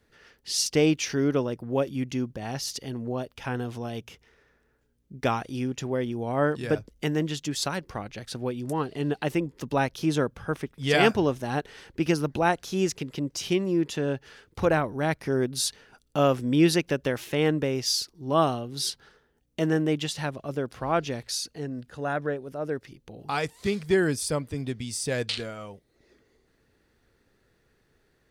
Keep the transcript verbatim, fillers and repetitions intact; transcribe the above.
stay true to like what you do best and what kind of like got you to where you are, yeah. but and then just do side projects of what you want. And I think the Black Keys are a perfect yeah. example of that, because the Black Keys can continue to put out records of music that their fan base loves, and then they just have other projects and collaborate with other people. I think there is something to be said, though,